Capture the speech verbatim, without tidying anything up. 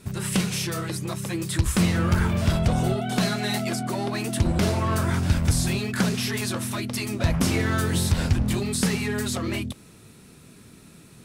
The future is nothing to fear. The whole planet is going to war. The same countries are fighting back tears. The doomsayers are making